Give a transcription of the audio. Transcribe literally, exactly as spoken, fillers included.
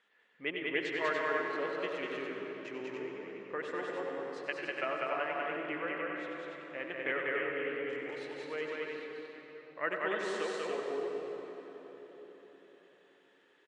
Many rich articles of substitute jewelry, personal ornaments have been found lying in the records, and apparently in unusual situations. Articles so